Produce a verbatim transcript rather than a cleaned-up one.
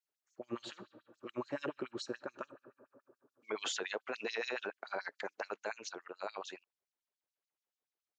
O no sé, algún género que le gustaría cantar. Me gustaría aprender a cantar danza, ¿verdad? O si